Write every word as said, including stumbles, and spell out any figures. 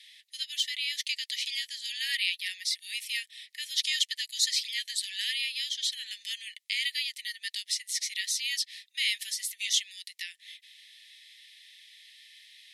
που θα προσφέρει έως και εκατό χιλιάδες δολάρια για άμεση βοήθεια, καθώς και έως πεντακόσιες χιλιάδες δολάρια για όσους αναλαμβάνουν έργα για την αντιμετώπιση της ξηρασίας με έμφαση στη βιωσιμότητα.